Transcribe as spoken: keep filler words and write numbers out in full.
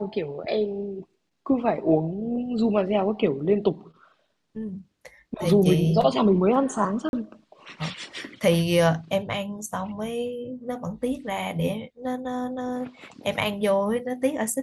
kiểu em cứ phải uống Zumazel các kiểu liên tục. Ừ. Mặc Thì dù mình chị rõ ràng mình mới ăn sáng xong. ờ, thì ờ, em ăn xong với nó vẫn tiết ra để nó nó nó em ăn vô nó tiết axit